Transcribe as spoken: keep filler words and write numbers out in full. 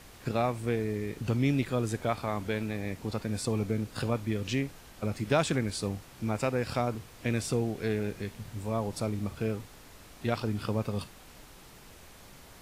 קרב דמים נקרא לזה ככה בין קבוצת אן אס או לבין חברת בי אר ג'י על עתידה של אן אס או. מהצד האחד אן אס או חברה רוצה להימכר יחד עם חברת